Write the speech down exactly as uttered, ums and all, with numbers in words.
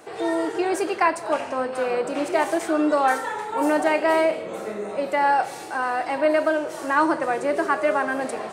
তো কিউরিওসিটি কাজ করতো যে জিনিসটা এত সুন্দর, অন্য জায়গায় এটা অ্যাভেলেবল নাও হতে পারে যেহেতু হাতের বানানো জিনিস।